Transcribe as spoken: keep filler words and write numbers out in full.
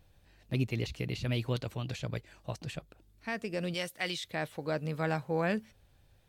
megítélés kérdése, melyik volt a fontosabb vagy hasznosabb. Hát igen, ugye ezt el is kell fogadni valahol.